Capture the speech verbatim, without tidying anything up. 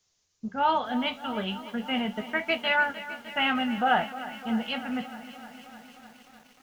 Gull initially presented the cricketer Salmon Butt in the infamous